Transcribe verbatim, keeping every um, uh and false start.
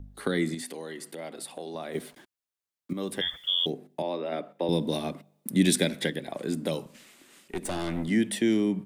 crazy stories throughout his whole life. Military, all that, blah, blah, blah. You just got to check it out. It's dope. It's on YouTube.